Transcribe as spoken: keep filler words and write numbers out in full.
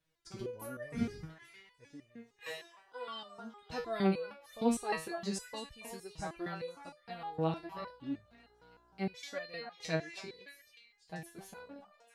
um, pepperoni, full slices, just full pieces of pepperoni, and a lot of it, and shredded cheddar cheese. That's the salad.